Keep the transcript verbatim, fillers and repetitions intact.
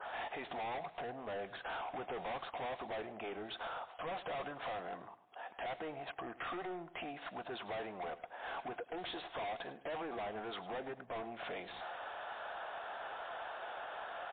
His long, thin legs, with their boxcloth riding gaiters, thrust out in front of him, tapping his protruding teeth with his riding whip, with anxious thought in every line of his rugged, bony face.